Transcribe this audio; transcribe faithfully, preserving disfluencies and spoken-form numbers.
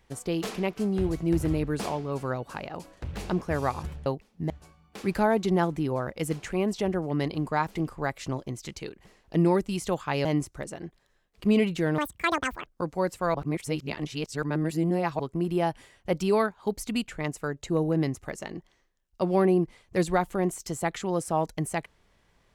the state, connecting you with news and neighbors all over Ohio. I'm Claire Roth. Oh, Rikara Janelle Dior is a transgender woman in Grafton Correctional Institute, a Northeast Ohio men's prison. Community journalist reports for members media that Dior hopes to be transferred to a women's prison. A warning, there's reference to sexual assault and sex.